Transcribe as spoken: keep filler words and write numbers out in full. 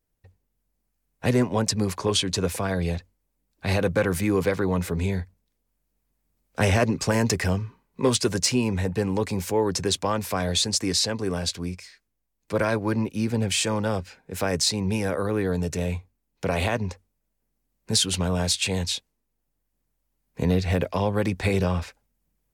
I didn't want to move closer to the fire yet. I had a better view of everyone from here. I hadn't planned to come. Most of the team had been looking forward to this bonfire since the assembly last week, but I wouldn't even have shown up if I had seen Mia earlier in the day, but I hadn't. This was my last chance. And it had already paid off.